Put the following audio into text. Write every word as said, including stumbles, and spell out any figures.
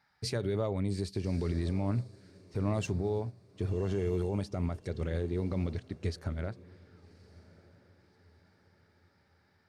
Εσύ του επαγωνίζεστε τον πολιτισμό, θέλω να σου πω και θωρώ σε εγώ μες στα μάτια τώρα, γιατί εγώ κάνω τερτυπικές κάμερας.